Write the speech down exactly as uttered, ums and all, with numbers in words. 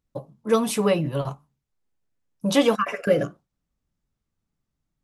扔去喂鱼了。你这句话是对的。